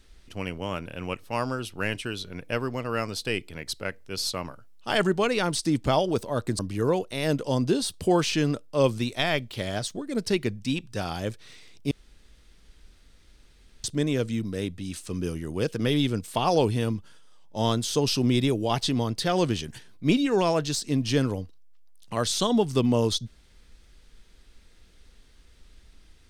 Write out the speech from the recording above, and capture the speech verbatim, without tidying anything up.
twenty-one and what farmers, ranchers, and everyone around the state can expect this summer. Hi, everybody. I'm Steve Powell with Arkansas Bureau, and on this portion of the AgCast, we're going to take a deep dive in many of you may be familiar with, and maybe even follow him on social media, watch him on television. Meteorologists in general are some of the most